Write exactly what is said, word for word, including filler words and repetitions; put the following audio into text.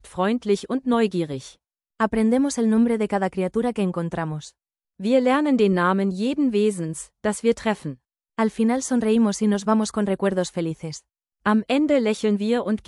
freundlich und neugierig. Aprendemos el nombre de cada criatura que encontramos. Wir lernen den Namen jeden Wesens, das wir treffen. Al final sonreímos y nos vamos con recuerdos felices. Am Ende lächeln wir und